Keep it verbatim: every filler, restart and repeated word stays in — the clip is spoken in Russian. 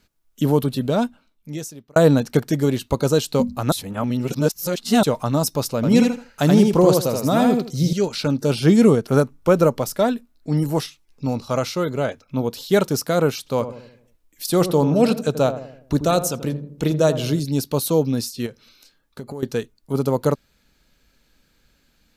И вот у тебя, если правильно, как ты говоришь, показать, что она, все, она спасла мир, они, они просто знают, ее шантажируют. Вот этот Педро Паскаль, у него, ну, он хорошо играет. Ну вот хер ты скажешь, что все, что он может, это пытаться при- придать жизнеспособности какой-то вот этого картона.